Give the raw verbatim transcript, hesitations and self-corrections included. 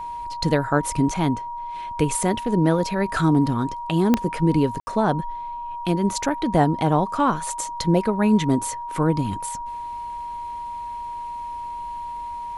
to their heart's content, they sent for the military commandant and the committee of the club and instructed them at all costs to make arrangements for a dance.